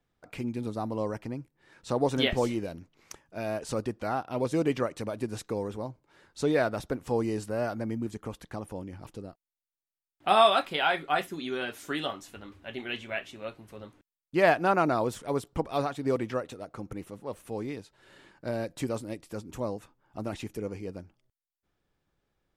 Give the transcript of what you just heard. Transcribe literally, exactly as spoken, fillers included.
Kingdoms of Amalur Reckoning. So I was an yes. employee then. Uh, so I did that. I was the O D director, but I did the score as well. So yeah, I spent four years there, and then we moved across to California after that. Oh, okay. I I thought you were freelance for them. I didn't realise you were actually working for them. Yeah, no, no, no. I was I was I was actually the O D director at that company for well for four years, uh, two thousand eight to two thousand twelve, and then I shifted over here then.